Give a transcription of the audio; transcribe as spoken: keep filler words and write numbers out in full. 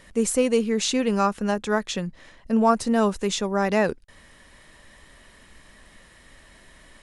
They say they hear shooting off in that direction, and want to know if they shall ride out.